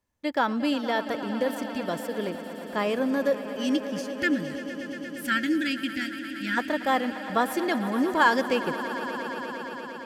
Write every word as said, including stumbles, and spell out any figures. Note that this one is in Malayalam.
ഒരു കമ്പിയില്ലാത്ത ഇന്റർസിറ്റി ബസ്സുകളിൽ കയറുന്നത് എനിക്കിഷ്ടമല്ല. സഡൻ ബ്രേക്ക് ഇട്ടാൽ യാത്രക്കാരൻ ബസിന്റെ മുൻഭാഗത്തേക്കെത്തും.